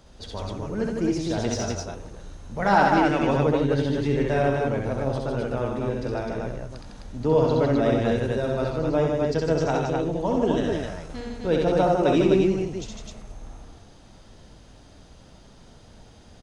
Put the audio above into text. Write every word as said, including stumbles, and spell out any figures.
बड़े तीस चालीस साल बड़ा आदमी था, बहुत बड़ी इंडस्ट्री रिटायर हो बैठा था, उसका लड़का उनकी चला गया, दो हस्बैंड वाइफ रहते थे, हस्बैंड वाइफ पचहत्तर साल से उनको कौन मिलने आया, तो एकलता तो लगी लगी